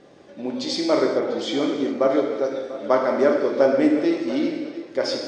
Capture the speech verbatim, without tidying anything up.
muchísima repercusión y el barrio va a cambiar totalmente y casi